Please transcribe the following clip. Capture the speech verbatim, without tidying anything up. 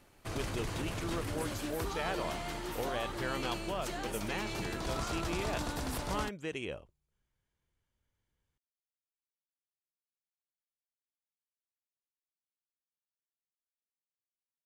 with the Bleacher Report Sports add-on, or add Paramount Plus for the Masters on C B S Prime Video.